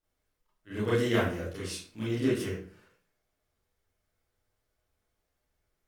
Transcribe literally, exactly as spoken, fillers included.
любодеяния. То есть мои дети